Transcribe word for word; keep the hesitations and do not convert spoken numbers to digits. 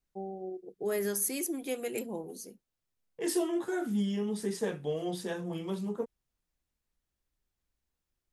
O, o Exorcismo de Emily Rose. Esse eu nunca vi, eu não sei se é bom ou se é ruim, mas nunca.